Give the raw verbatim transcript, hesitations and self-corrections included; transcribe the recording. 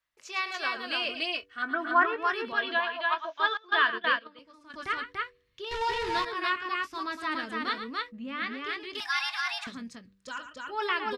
च्यानलहरुले हाम्रो वरिपरि भइरहेको असल कुराहरु देखाउनको सट्टा केवल नकारात्मक समाचारहरुमा ध्यान केन्द्रित गरिरहन्छन्। जसको लाग्दो